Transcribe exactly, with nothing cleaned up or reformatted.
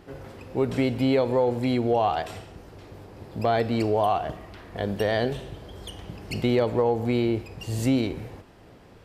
would be d of rho vy by dy, and then d of rho vz